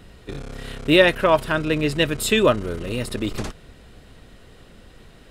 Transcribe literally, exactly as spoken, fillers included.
The aircraft handling is never too unruly as to be